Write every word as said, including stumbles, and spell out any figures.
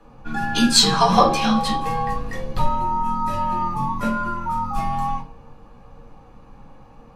一直好好调整。